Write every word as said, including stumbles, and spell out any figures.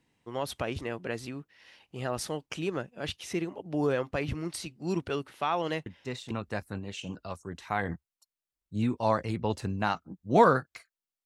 no nosso país, né, o Brasil, em relação ao clima, eu acho que seria uma boa. É um país muito seguro, pelo que falam, né? Traditional definition of retirement. You are able to not work